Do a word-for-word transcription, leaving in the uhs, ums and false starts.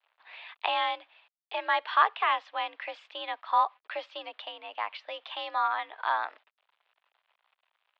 And in my podcast, when Christina call, Christina Koenig actually came on, um,